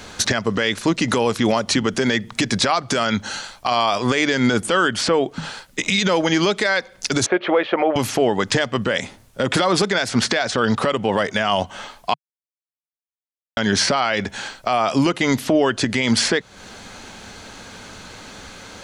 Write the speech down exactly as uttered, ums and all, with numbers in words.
Tampa Bay, fluky goal if you want to, but then they get the job done uh, late in the third. So, you know, when you look at the situation moving forward with Tampa Bay, because I was looking at some stats that are incredible right now uh, on your side, uh, looking forward to game six.